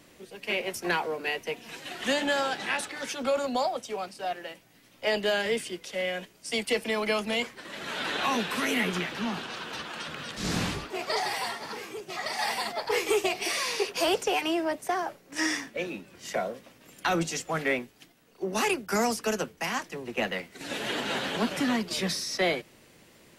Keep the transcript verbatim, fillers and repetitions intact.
Okay, it's not romantic. Then uh, ask her if she'll go to the mall with you on Saturday. And uh, if you can, see if Tiffany will go with me. Oh, great idea. Come on. Hey, Danny, what's up? Hey, Charlotte. I was just wondering, why do girls go to the bathroom together? What did I just say?